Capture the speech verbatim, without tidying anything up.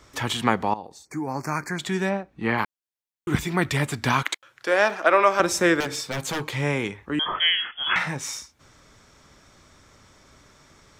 touches my balls. Do all doctors do that? Yeah. Dude, I think my dad's a doctor. Dad, I don't know how to say this. That's okay. Are you... Yes.